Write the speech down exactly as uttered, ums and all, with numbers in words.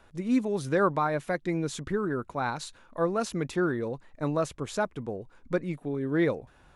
The evils thereby affecting the superior class are less material and less perceptible, but equally real.